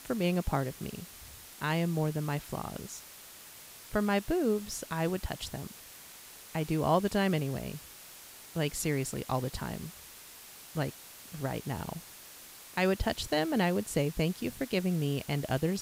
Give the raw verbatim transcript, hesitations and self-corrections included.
for being a part of me. I am more than my flaws. For my boobs, I would touch them. I do all the time anyway. Like, seriously, all the time. Like, right now. I would touch them and I would say, thank you for giving me and others